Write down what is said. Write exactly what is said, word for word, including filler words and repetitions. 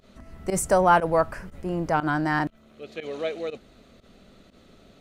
There's still a lot of work being done on that. Let's say we're right where the